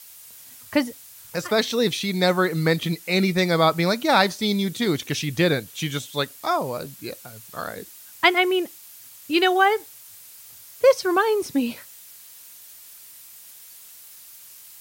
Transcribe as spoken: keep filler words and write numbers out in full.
Because... Especially if she never mentioned anything about being like, yeah, I've seen you too. Because she didn't. She just like, oh, uh, yeah, all right. And I mean, you know what? This reminds me.